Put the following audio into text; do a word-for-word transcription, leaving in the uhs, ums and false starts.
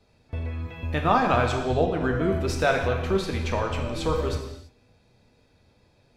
An ionizer will only remove the static electricity charge from the surface